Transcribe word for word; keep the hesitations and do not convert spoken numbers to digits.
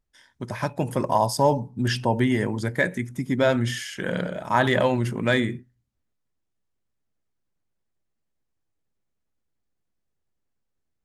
وتحكم في الأعصاب مش طبيعي، وذكاء تكتيكي بقى مش آه، عالي أوي مش قليل.